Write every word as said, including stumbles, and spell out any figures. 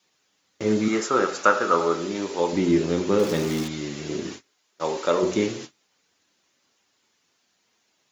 and we also have started our new hobby, you remember when we our karaoke